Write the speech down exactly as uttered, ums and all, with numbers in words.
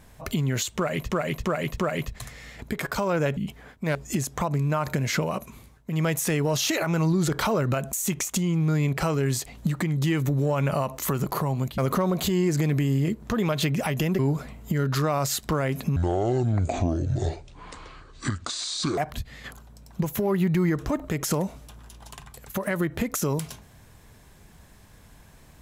in your sprite, bright, bright, bright. Pick a color that you know, is probably not going to show up. And you might say, well, shit, I'm going to lose a color, but sixteen million colors, you can give one up for the chroma key. Now, the chroma key is going to be pretty much identical to your draw sprite non-chroma, except before you do your put pixel, for every pixel,